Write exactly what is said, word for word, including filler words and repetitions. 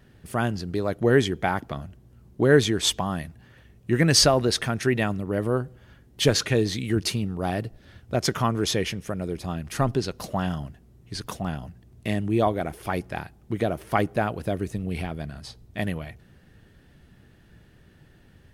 friends and be like, where's your backbone? Where's your spine? You're going to sell this country down the river just because your team red? That's a conversation for another time. Trump is a clown. He's a clown. And we all got to fight that. We got to fight that with everything we have in us. Anyway.